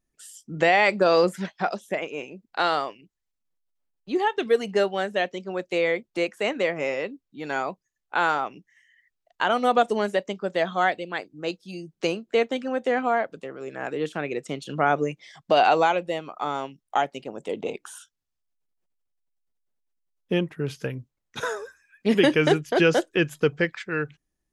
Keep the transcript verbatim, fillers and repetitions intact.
that goes without saying. Um, you have the really good ones that are thinking with their dicks and their head, you know. Um, I don't know about the ones that think with their heart. They might make you think they're thinking with their heart, but they're really not. They're just trying to get attention probably. But a lot of them um, are thinking with their dicks. Interesting. Because it's just, it's the picture